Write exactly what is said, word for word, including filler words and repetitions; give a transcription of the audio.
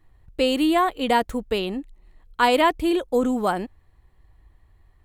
Periyar Idathu pen, Aayirathil Oruvan